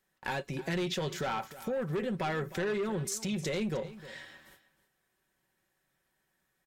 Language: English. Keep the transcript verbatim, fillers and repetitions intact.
at the N H L Draft, forward ridden by our very own Steve Dangle.